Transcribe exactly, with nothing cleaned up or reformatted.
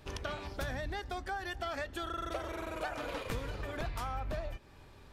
पहने तो करता है चुर्र।